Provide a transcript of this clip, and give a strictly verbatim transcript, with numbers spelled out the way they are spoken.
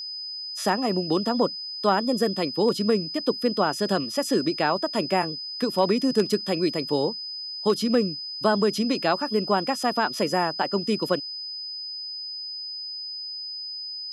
Sáng ngày bốn tháng một, Tòa án Nhân dân Thành phố Hồ Chí Minh tiếp tục phiên tòa sơ thẩm xét xử bị cáo Tất Thành Cang, cựu Phó Bí thư Thường trực Thành ủy Thành phố Hồ Chí Minh và mười chín bị cáo khác liên quan các sai phạm xảy ra tại Công ty Cổ phần